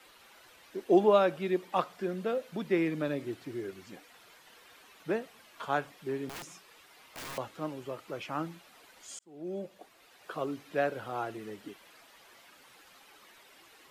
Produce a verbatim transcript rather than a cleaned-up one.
oluğa girip aktığında bu değirmene getiriyor bizi. Ve kalplerimiz Allah'tan uzaklaşan soğuk kalpler haline geliyor.